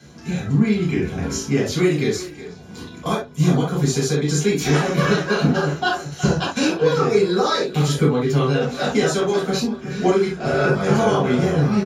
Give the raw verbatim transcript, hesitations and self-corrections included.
Yeah, really good, thanks. Yeah, it's really good. I, yeah, my coffee just sent me to sleep. What are we like? I'll just put my guitar down. Yeah, so what was the question? What are we? Uh, how are we? Yeah.